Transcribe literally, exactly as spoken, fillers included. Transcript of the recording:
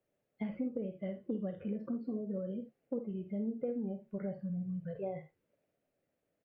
Las empresas, igual que los consumidores, utilizan Internet por razones muy variadas.